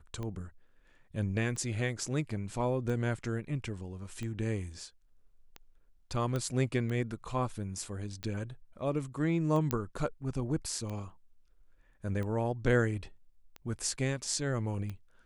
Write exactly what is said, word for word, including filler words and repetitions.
October, and Nancy Hanks Lincoln followed them after an interval of a few days. Thomas Lincoln made the coffins for his dead out of green lumber cut with a whipsaw, and they were all buried, with scant ceremony,